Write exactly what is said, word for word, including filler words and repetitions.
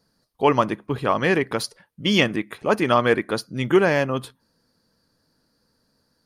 kolmandik Põhja-Ameerikast, viiendik Ladina-Ameerikast ning ülejäänud